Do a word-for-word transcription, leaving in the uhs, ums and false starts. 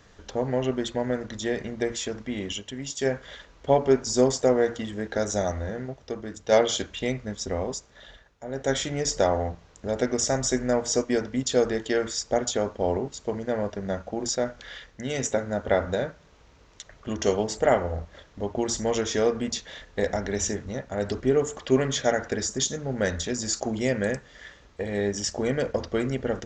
To może być moment, gdzie indeks się odbije. Rzeczywiście popyt został jakiś wykazany, mógł to być dalszy piękny wzrost, ale tak się nie stało. Dlatego sam sygnał w sobie odbicia od jakiegoś wsparcia oporu, wspominam o tym na kursach, nie jest tak naprawdę kluczową sprawą, bo kurs może się odbić agresywnie, ale dopiero w którymś charakterystycznym momencie zyskujemy, zyskujemy odpowiednie prawdopodobieństwo